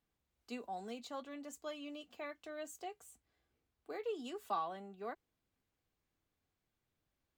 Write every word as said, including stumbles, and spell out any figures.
Do only children display unique characteristics? Where do you fall in your